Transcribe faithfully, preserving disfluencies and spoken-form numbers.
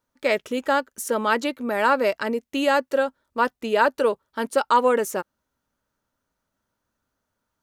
कॅथलिकांक समाजीक मेळावे आनी तियात्र वा तियात्रो हांचो आवड आसा.